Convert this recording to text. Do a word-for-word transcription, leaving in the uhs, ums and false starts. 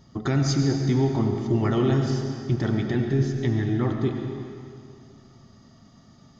Volcán sigue activo con fumarolas intermitentes en el norte.